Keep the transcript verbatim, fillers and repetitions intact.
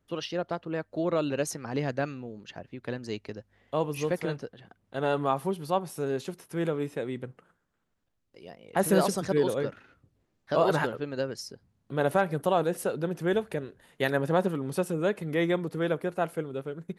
الصوره الشهيره بتاعته اللي هي الكوره اللي راسم عليها دم ومش عارف ايه وكلام زي كده. اه مش بالظبط فاكر فعلا. انت. انا ما اعرفوش بصراحه، بس شفت التريلر دي تقريبا. يعني حاسس الفيلم ان انا ده شفت اصلا خد التريلر، ايوه. اوسكار. خد اه اوسكار انا الفيلم ده بس. ما انا فعلا كان طالع لسه قدامي تريلر، كان يعني لما تابعت في المسلسل ده كان جاي جنبه تريلر كده بتاع الفيلم ده، فاهمني؟